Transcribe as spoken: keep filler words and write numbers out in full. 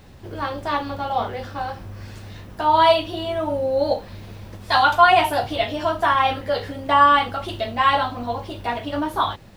ล้างจานมาตลอดเลยค่ะก้อยพี่รู้แต่ว่าก้อยอย่าเสิร์ฟผิดอะพี่เข้าใจมันเกิดขึ้นได้มันก็ผิดกันได้บางคนเขาก็ผิดกันแต่พี่ก็มาสอน